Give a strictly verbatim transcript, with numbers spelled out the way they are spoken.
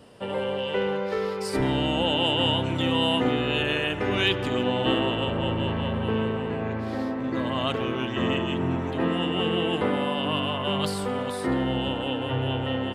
성령의 물결 나를 인도하소서.